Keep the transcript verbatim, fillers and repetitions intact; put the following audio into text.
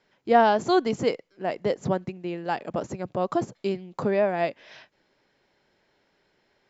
ya so they said like that's one thing they like about Singapore cause in Korea right